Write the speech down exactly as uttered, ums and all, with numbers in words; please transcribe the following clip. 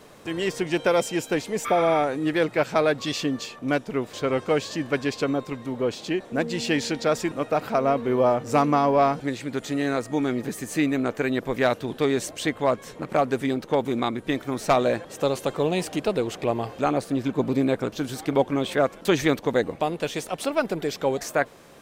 W tym miejscu, gdzie teraz jesteśmy, stała niewielka hala dziesięć metrów szerokości, dwadzieścia metrów długości. Na dzisiejsze czasy no, ta hala była za mała. Mieliśmy do czynienia z boomem inwestycyjnym na terenie powiatu. To jest przykład naprawdę wyjątkowy. Mamy piękną salę. Starosta Kolneński, Tadeusz Klama. Dla nas to nie tylko budynek, ale przede wszystkim okno na świat. Coś wyjątkowego. Pan też jest absolwentem tej szkoły. Tak.